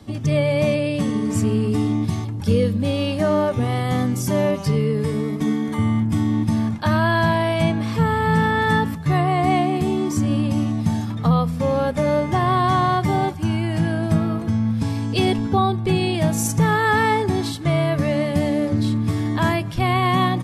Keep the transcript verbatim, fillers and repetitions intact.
Daisy, give me your answer due. I'm half crazy, all for the love of you. It won't be a stylish marriage, I can't